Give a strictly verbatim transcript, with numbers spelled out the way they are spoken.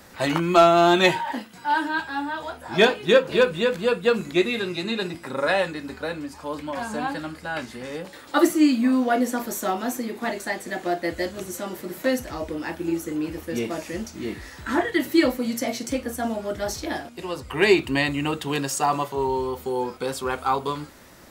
Hi, money. Uh-huh, uh-huh. What's up? Yep, yep, yep, yep, yep, yep. Genilan, genilan, the grand, in the grand Miss Cosmo of Sentinel Plunge, eh? Obviously, you won yourself a summer, so you're quite excited about that. That was the summer for the first album, I Believe in Me, the first yes, quadrant. Yes. How did it feel for you to actually take the Summer Award last year? It was great, man. You know, to win a summer for, for Best Rap Album.